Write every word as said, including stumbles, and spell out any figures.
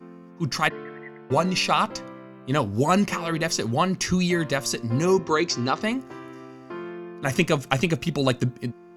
who tried one shot, you know, one calorie deficit, one two-year deficit, no breaks, nothing. And I think of I think of people like the